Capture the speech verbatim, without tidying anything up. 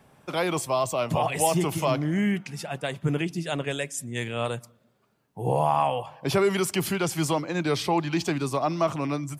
Reihe, das war's einfach. Boah, ist What hier the fuck? Gemütlich, Alter. Ich bin richtig an Relaxen hier gerade. Wow. Ich habe irgendwie das Gefühl, dass wir so am Ende der Show die Lichter wieder so anmachen und dann sitzen